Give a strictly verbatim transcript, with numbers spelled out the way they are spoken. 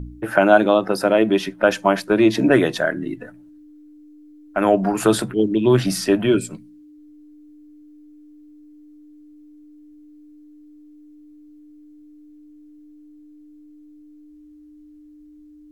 Fener, Galatasaray, Beşiktaş maçları için de geçerliydi. Hani o Bursasporluluğu hissediyorsun.